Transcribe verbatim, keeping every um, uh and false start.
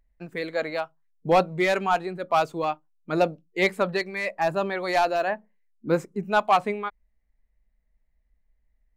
Fail कर गया, बहुत बेयर मार्जिन से पास हुआ। मतलब एक सब्जेक्ट में ऐसा मेरे को याद आ रहा है, बस इतना पासिंग मार्क्स